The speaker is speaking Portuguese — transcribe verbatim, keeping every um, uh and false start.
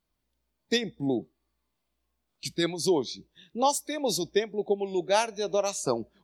templo que temos hoje. Nós temos o templo como lugar de adoração.